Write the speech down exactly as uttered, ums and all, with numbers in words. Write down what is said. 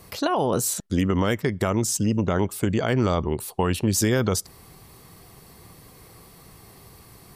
Klaus. Liebe Maike, ganz lieben Dank für die Einladung. Freue ich mich sehr, dass